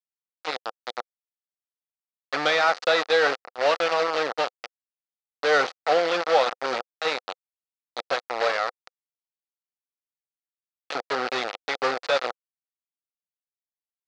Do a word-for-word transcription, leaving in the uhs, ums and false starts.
And may I say there is one and only one. There is only one who is able to take away our sins. Hebrews seven.